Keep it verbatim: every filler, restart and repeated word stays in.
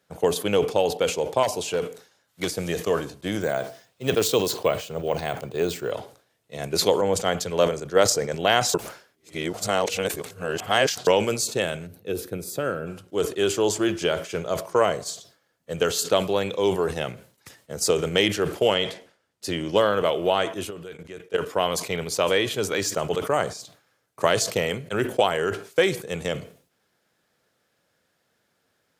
Of course, we know Paul's special apostleship gives him the authority to do that. And yet there's still this question of what happened to Israel. And this is what Romans nine, ten, eleven is addressing. And last, Romans ten is concerned with Israel's rejection of Christ. And they're stumbling over him. And so the major point to learn about why Israel didn't get their promised kingdom of salvation is they stumbled at Christ. Christ came and required faith in him.